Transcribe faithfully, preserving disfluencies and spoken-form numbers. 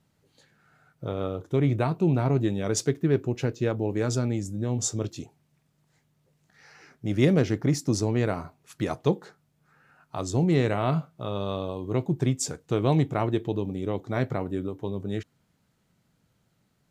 ktorých dátum narodenia, respektíve počatia, bol viazaný s dňom smrti. My vieme, že Kristus zomiera v piatok a zomiera v roku tridsať. To je veľmi pravdepodobný rok, najpravdepodobnejší.